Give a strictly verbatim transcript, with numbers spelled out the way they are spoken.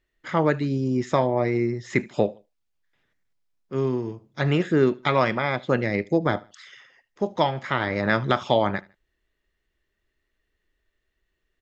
ภาวดีซอยสิบหกเอออันนี้คืออร่อยมากส่วนใหญ่พวกแบบพวกกองถ่ายอะนะละครอะ